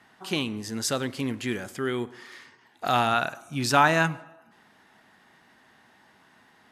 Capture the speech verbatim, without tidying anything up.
kings in the southern kingdom of Judah through uh, Uzziah,